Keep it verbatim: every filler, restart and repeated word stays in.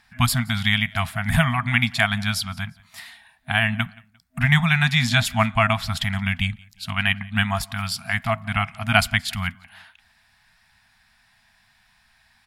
percent is really tough, and there are a lot many challenges with it. And renewable energy is just one part of sustainability. So when I did my master's, I thought there are other aspects to it.